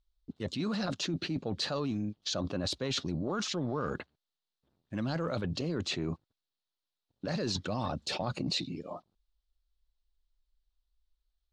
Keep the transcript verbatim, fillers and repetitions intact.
if you have two people tell you something, especially word for word, in a matter of a day or two, that is God talking to you.